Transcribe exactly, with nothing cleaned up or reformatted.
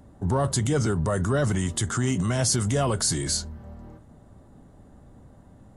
brought together by gravity to create massive galaxies.